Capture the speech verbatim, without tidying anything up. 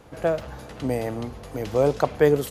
මේ මේ වර්ල්ඩ් කප් එකේ